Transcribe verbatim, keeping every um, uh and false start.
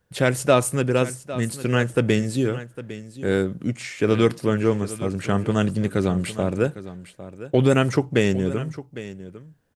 Chelsea de aslında biraz Manchester United'a benziyor. Ee, üç ya da dört yıl önce olması lazım. Şampiyonlar Ligi'ni kazanmışlardı. O dönem çok beğeniyordum.